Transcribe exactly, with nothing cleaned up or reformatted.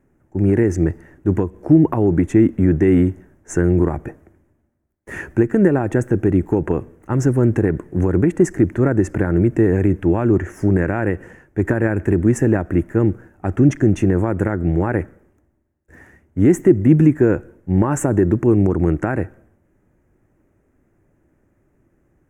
cu mirezme, după cum au obicei iudeii să îngroape. Plecând de la această pericopă, am să vă întreb, vorbește Scriptura despre anumite ritualuri funerare pe care ar trebui să le aplicăm atunci când cineva drag moare? Este biblică masa de după înmormântare?